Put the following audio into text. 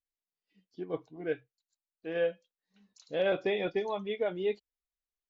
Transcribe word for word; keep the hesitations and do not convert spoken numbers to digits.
Que loucura. É, é, eu tenho, eu tenho uma amiga minha